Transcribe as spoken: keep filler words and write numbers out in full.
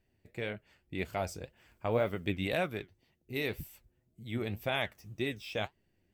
However, b'di'evid, if you in fact did shach